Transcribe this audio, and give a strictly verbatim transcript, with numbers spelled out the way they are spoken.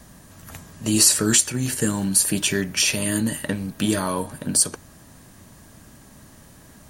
These first three films featured Chan and Biao in support.